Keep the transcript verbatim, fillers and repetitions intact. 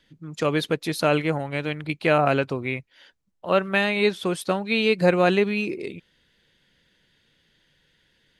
चौबीस पच्चीस साल के होंगे तो इनकी क्या हालत होगी। और मैं ये सोचता हूँ कि ये घर वाले भी